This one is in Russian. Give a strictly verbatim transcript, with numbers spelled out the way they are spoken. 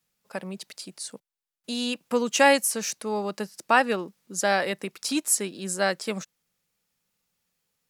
кормить птицу. И получается, что вот этот Павел за этой птицей и за тем,